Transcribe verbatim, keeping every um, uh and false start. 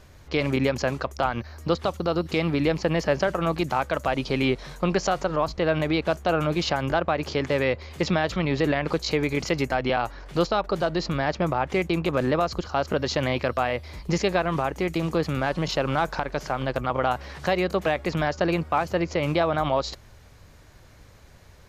Kane Williamson कप्तान। दोस्तों आपको बता दूं केन विलियमसन ने सड़सठ रनों की धाकड़ पारी खेली। उनके साथ साथ रॉस टेलर ने भी इकहत्तर रनों की शानदार पारी खेलते हुए इस मैच में न्यूजीलैंड को छह विकेट से जिता दिया। दोस्तों आपको बता दूं इस मैच में भारतीय टीम के बल्लेबाज कुछ खास प्रदर्शन नहीं कर पाए, जिसके कारण भारतीय टीम को इस मैच में शर्मनाक हार का सामना करना पड़ा। खैर ये तो प्रैक्टिस मैच था, लेकिन पाँच तारीख से इंडिया बनाम ऑस्ट्रेलिया